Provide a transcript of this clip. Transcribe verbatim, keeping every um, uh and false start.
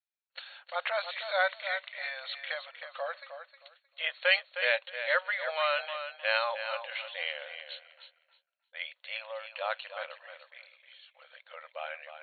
My trusty sidekick is Kevin McCarthy. Do you think that everyone now understands the dealer documentary fees when they go to buy a new